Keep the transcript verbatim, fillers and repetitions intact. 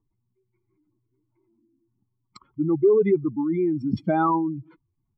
The nobility of the Bereans is found